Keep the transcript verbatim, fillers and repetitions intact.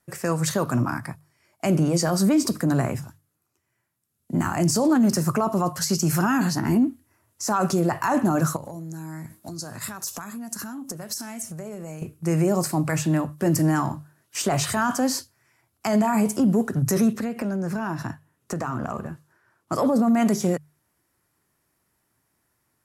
veel verschil kunnen maken. En die je zelfs winst op kunnen leveren. Nou, en zonder nu te verklappen wat precies die vragen zijn, zou ik je willen uitnodigen om naar onze gratis pagina te gaan op de website w w w punt dewereldvanpersoneel punt n l slash gratis en daar het e-book Drie prikkelende vragen te downloaden. Want op het moment dat je